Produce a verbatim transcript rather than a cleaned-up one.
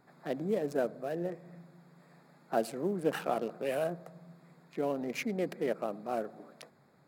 علی از اول از روز خلقت جانشین پیغمبر بود.